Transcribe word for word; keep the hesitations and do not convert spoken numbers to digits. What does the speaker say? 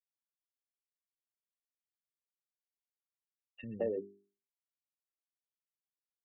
Hımm. Evet.